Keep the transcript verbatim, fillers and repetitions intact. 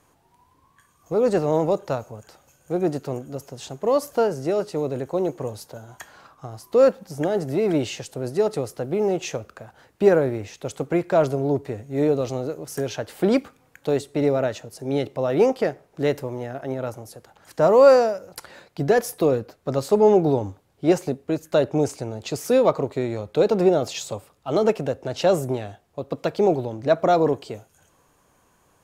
Выглядит он вот так вот. Выглядит он достаточно просто, сделать его далеко не просто. А, стоит знать две вещи, чтобы сделать его стабильно и четко. Первая вещь, то что при каждом лупе ее должно совершать флип, то есть переворачиваться, менять половинки, для этого у меня они разного цвета. Второе, кидать стоит под особым углом. Если представить мысленно часы вокруг ее, то это двенадцать часов, а надо кидать на час дня, вот под таким углом, для правой руки.